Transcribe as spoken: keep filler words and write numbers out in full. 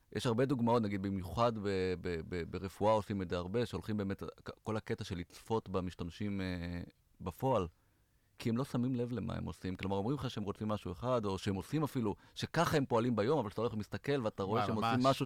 יש הרבה דוגמאות, נגיד במיוחד ב- ב- ב- ברפואה עושים את זה הרבה, שהולכים באמת, כל הקטע של לצפות במשתמשים אה, בפועל, כי הם לא שמים לב למה הם עושים. כלומר, אומרים לך שהם רוצים משהו אחד, או שהם עושים אפילו, שככה הם פועלים ביום, אבל שאתה הולך ומסתכל, ואתה רואה שהם עושים משהו